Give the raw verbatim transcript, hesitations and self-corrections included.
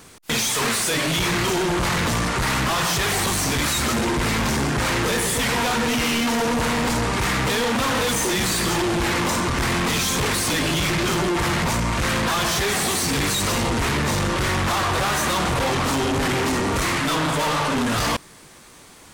Estou seguindo a Jesus Cristo, esse caminho eu não desisto. Estou seguindo a Jesus Cristo, atrás não volto, não volto não.